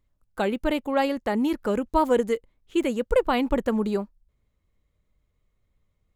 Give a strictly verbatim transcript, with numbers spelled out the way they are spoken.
கழிப்பறை குழாயில் தண்ணீர் கருப்பா வருது. இதை எப்படி பயன்படுத்த முடியும்?